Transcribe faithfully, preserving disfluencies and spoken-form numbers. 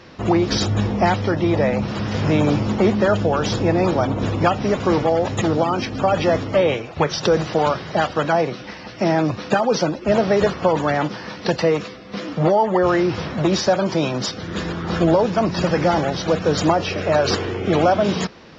Weeks after D-Day, the eighth Air Force in England got the approval to launch Project A, which stood for Aphrodite. And that was an innovative program to take war-weary B seventeens, load them to the gunnels with as much as eleven